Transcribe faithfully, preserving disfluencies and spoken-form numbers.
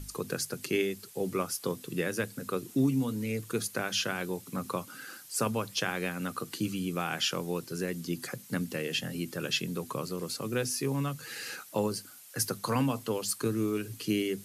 ezt a két oblasztot, ugye ezeknek az úgymond népköztárságoknak a szabadságának a kivívása volt az egyik, hát nem teljesen hiteles indoka az orosz agressziónak, ahhoz ezt a Kramatorszk körül kép